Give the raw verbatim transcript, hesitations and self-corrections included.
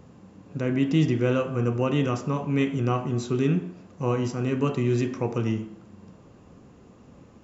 diabetes develop when the body does not make enough insulin or is unable to use it properly